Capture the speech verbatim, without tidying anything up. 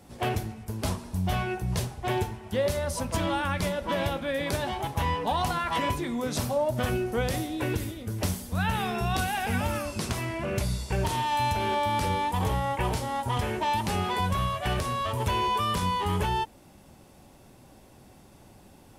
Yes, until I get there, baby, all I can do is hope and pray.